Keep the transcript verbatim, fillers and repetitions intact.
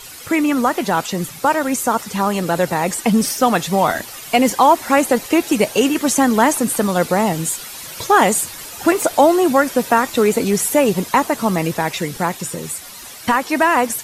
premium luggage options, buttery soft Italian leather bags, and so much more. And is all priced at fifty to eighty percent less than similar brands. Plus, Quince only works with factories that use safe and ethical manufacturing practices. Pack your bags